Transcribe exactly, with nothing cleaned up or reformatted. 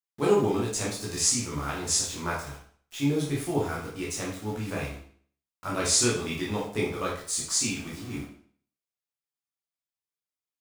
When a woman attempts to deceive a man in such a matter, she knows beforehand that the attempt will be vain, and I certainly did not think that I could succeed with you.